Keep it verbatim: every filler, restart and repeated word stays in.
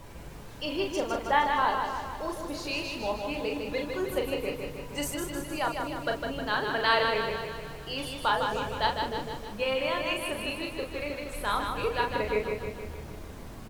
ਇਹ ਚਮਕਦਾਰ ਹਾਰ ਉਸ ਵਿਸ਼ੇਸ਼ ਮੌਕੇ ਲਈ ਬਿਲਕੁਲ ਸਹੀ ਹੈ ਜਿਸ ਨੂੰ ਤੁਸੀਂ ਆਪਣੀ ਪਤਨੀ ਨਾਲ ਮਨਾ ਰਹੇ ਹੋ। ਇਸ ਪਲ ਦੀ ਤੱਕ ਗਹਿਣਿਆਂ ਦੇ ਸਦੀਵੀ ਟੁਕੜੇ ਵਿੱਚ ਸਾਂਭ ਕੇ ਰੱਖ ਰਹੇ ਹੋ।